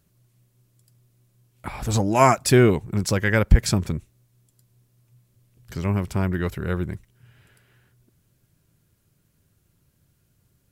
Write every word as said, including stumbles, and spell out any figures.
Oh, there's a lot too. And it's like, I got to pick something because I don't have time to go through everything.